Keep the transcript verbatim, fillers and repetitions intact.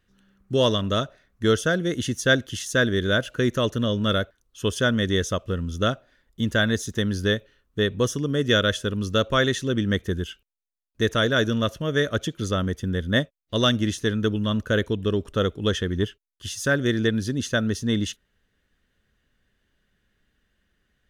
Bu alanda görsel ve işitsel kişisel veriler kayıt altına alınarak sosyal medya hesaplarımızda, internet sitemizde ve basılı medya araçlarımızda paylaşılabilmektedir. Detaylı aydınlatma ve açık rıza metinlerine alan girişlerinde bulunan kare kodları okutarak ulaşabilir, kişisel verilerinizin işlenmesine ilişkin